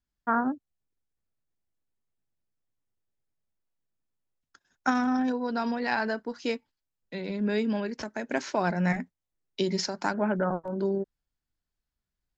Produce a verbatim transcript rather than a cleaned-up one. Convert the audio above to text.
Ah, ah, eu vou dar uma olhada, porque eh, meu irmão, ele tá pai pra fora, né? Ele só tá aguardando.